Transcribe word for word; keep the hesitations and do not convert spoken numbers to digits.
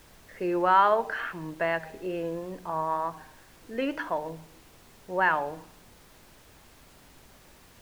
he will come back in a little while.